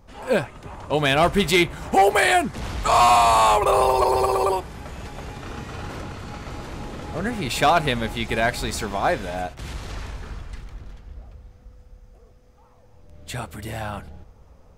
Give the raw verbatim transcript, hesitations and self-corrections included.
Uh, oh man, R P G. Oh man! Oh! I wonder if you shot him, if you could actually survive that. Chopper down.